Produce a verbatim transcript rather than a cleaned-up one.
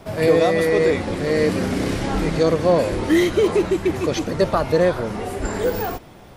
Ε, και ο γάμος πότε έγινε? Ε, Γιώργο, είκοσι πέντε παντρεύομαι.